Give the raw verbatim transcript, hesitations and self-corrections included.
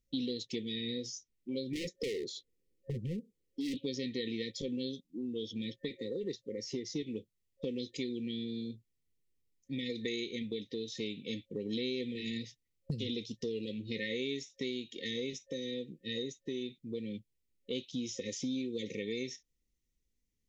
y los que más, los más todos. Uh-huh. Y pues en realidad son los, los más pecadores, por así decirlo. Son los que uno más ve envueltos en, en problemas, uh-huh. que le quitó la mujer a este, a esta, a este, bueno, X así o al revés.